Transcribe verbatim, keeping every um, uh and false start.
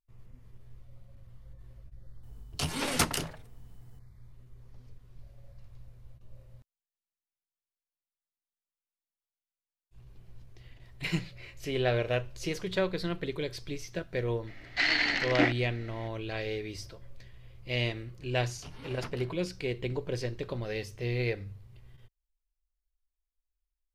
Sí, la verdad, sí he escuchado que es una película explícita, pero todavía no la he visto. Em, las, las películas que tengo presente como de este